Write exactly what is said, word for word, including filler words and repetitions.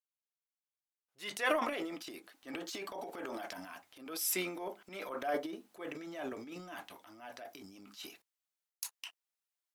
Ji teromre e nyim chik, kendo chik ok okwedo ng'ato ang'ata, kendo singo ni odagi kwed minyalo mi ng'ato ang'ata e nyim chik.